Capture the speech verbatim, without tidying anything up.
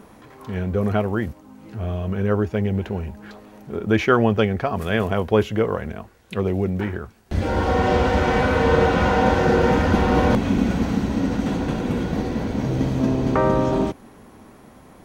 and don't know how to read, um, and everything in between. They share one thing in common. They don't have a place to go right now, or they wouldn't be here.